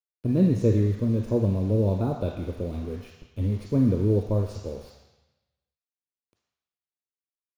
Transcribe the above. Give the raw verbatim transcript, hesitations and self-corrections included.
And then he said he was going to tell them a little about that beautiful language, and he explained the rule of participles.